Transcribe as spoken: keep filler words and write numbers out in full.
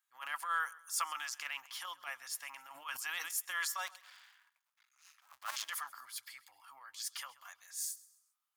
Whenever someone is getting killed by this thing in the woods, and it's, there's like a bunch of different groups of people who are just killed by this